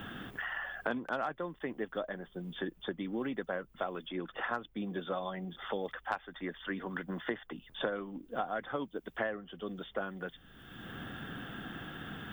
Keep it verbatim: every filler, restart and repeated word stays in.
And, and I don't think they've got anything to, to be worried about. Valid-Yield has been designed for capacity of three hundred fifty. So I'd hope that the parents would understand that